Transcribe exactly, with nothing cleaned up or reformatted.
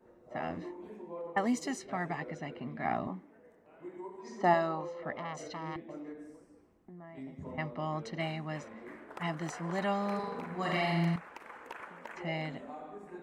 Of, at least as far back as I can go. So, for instance, my example today was I have this little wooden painted